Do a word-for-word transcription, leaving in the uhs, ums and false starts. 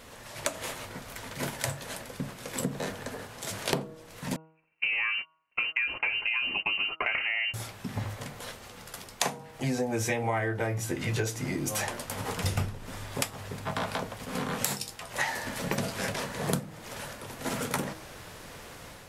Using the same wire dies that you just used.